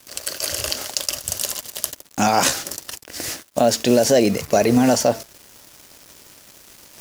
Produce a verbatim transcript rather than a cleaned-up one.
ಆ first class ಆಗಿದೆ ಪರಿಮಳ ಸಹ.